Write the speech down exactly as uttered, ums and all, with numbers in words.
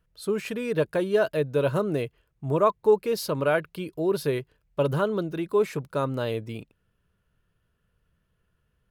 सुश्री Raqia Eddarhem ने Morocco के सम्राट की ओर से प्रधानमंत्री को शुभकामनाएँ दीं।